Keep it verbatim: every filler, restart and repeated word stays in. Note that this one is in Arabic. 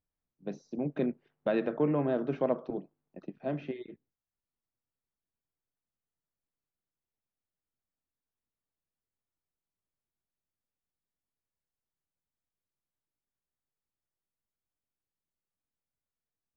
بس ممكن بعد ده كله ما ياخدوش ولا بطولة، ما تفهمش.